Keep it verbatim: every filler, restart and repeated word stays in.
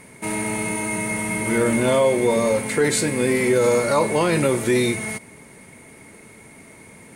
We are now uh, tracing the uh, outline of the